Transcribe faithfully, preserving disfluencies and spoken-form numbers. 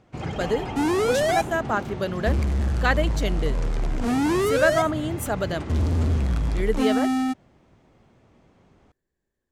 புஷ்பலதா பார்த்திபனுடன் கதை செண்டு. சிவகாமியின் சபதம். எழுதியவர்